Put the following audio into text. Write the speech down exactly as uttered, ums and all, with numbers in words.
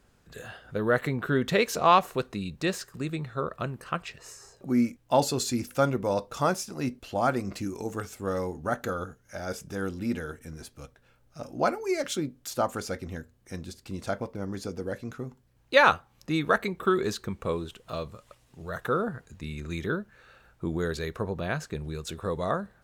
The wrecking crew takes off with the disc leaving her unconscious. We also see Thunderball constantly plotting to overthrow Wrecker as their leader in this book. Uh, why don't we actually stop for a second here and just, can you talk about the members of the wrecking crew? Yeah, the wrecking crew is composed of Wrecker, the leader, who wears a purple mask and wields a crowbar.